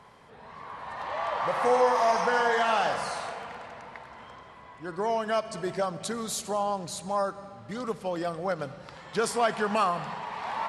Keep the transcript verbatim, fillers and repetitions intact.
Before our very eyes, you're growing up to become two strong, smart, beautiful young women, just like your mom.